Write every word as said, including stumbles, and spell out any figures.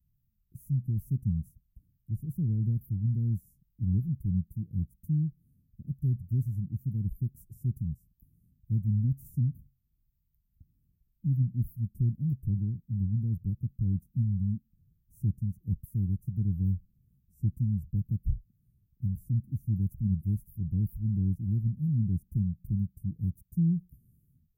Secure settings. This also rolled out for Windows eleven twenty-two H two. The update addresses an issue that affects settings. They do not sync even if you turn on the toggle on the Windows backup page in the settings app. So that's a bit of a settings backup and sync issue that's been addressed for both Windows eleven and Windows ten twenty-two H two.